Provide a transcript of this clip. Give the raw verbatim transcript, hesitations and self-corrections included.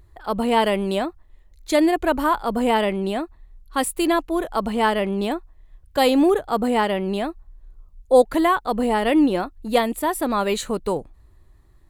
अभयारण्य, चंद्रप्रभा अभयारण्य, हस्तिनापूर अभयारण्य, कैमुर अभयारण्य, ओखला अभयारण्य यांचा समावेश होतो.